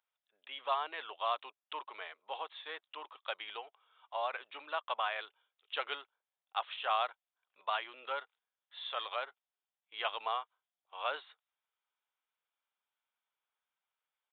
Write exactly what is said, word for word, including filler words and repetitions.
دیوان لغات الترک میں بہت سے ترک قبیلوں اور جملہ قبائل چگل، افشار، بایندر، سلغر، یغما، غز،